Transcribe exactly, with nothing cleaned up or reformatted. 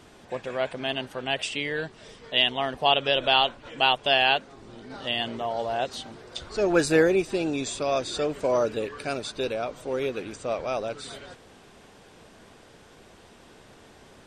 what they're recommending for next year, and learned quite a bit about, about that and all that. So. so was there anything you saw so far that kind of stood out for you that you thought, wow, that's